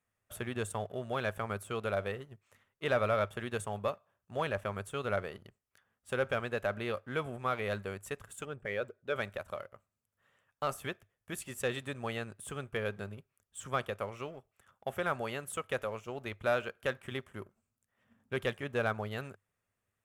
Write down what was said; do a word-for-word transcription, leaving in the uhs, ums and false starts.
absolue de son haut moins la fermeture de la veille, et la valeur absolue de son bas moins la fermeture de la veille. Cela permet d'établir le mouvement réel d'un titre sur une période de vingt-quatre heures. Ensuite, puisqu'il s'agit d'une moyenne sur une période donnée, souvent quatorze jours, on fait la moyenne sur quatorze jours des plages calculées plus haut. Le calcul de la moyenne